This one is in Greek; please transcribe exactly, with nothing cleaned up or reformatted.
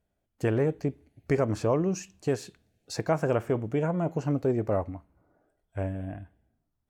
Και λέει ότι πήγαμε σε όλους και σε κάθε γραφείο που πήγαμε ακούσαμε το ίδιο πράγμα. Ε,